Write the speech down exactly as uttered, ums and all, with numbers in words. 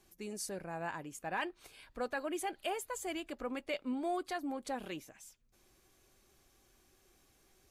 Tinso y Rada Aristarán protagonizan esta serie que promete muchas, muchas risas.